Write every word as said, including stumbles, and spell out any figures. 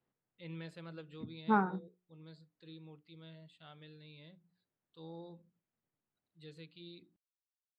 इनमें से मतलब जो भी हैं वो हाँ उनमें से त्रिमूर्ति में शामिल नहीं है। तो जैसे कि